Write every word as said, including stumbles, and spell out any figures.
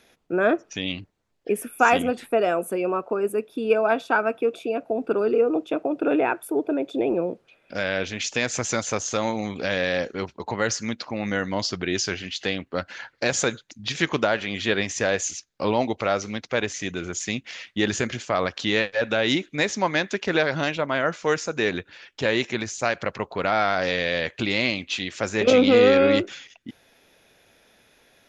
né? Sim, Isso faz sim. uma diferença e uma coisa que eu achava que eu tinha controle, eu não tinha controle absolutamente nenhum. É, a gente tem essa sensação, é, eu, eu converso muito com o meu irmão sobre isso, a gente tem uh, essa dificuldade em gerenciar esses a longo prazo muito parecidas, assim, e ele sempre fala que é, é daí, nesse momento, que ele arranja a maior força dele, que é aí que ele sai para procurar é, cliente, fazer dinheiro, e, Uhum,